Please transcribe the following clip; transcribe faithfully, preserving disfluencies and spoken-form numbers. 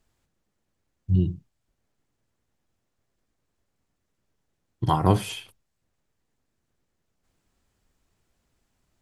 مم. معرفش.